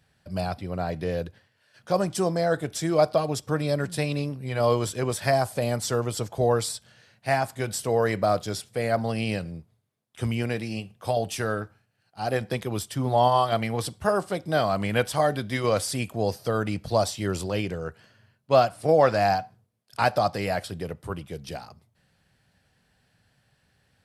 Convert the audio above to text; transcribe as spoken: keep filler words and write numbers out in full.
Matthew and I did. Coming to America two, I thought was pretty entertaining. You know, it was it was half fan service, of course, half good story about just family and community, culture. I didn't think it was too long. I mean, was it perfect? No. I mean, it's hard to do a sequel thirty plus years later. But for that, I thought they actually did a pretty good job.